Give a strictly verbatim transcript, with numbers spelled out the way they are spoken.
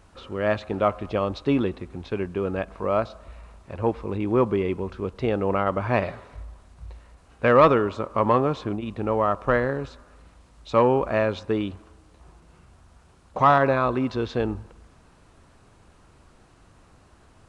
We're asking Doctor John Steely to consider doing that for us, and hopefully he will be able to attend on our behalf. There are others among us who need to know our prayers, so as the choir now leads us in